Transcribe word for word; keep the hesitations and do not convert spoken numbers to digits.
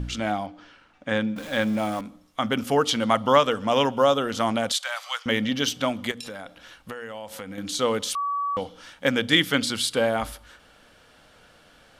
now. And and um, I've been fortunate. My brother, my little brother is on that staff with me, and you just don't get that very often. And so it's special. And the defensive staff,